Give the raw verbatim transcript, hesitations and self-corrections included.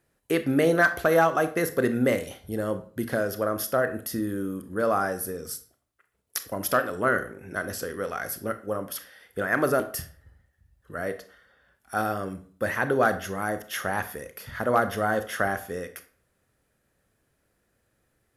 It may not play out like this, but it may, you know, because what I'm starting to realize is, or I'm starting to learn, not necessarily realize, learn what I'm, you know, Amazon, right? Um, but how do I drive traffic? How do I drive traffic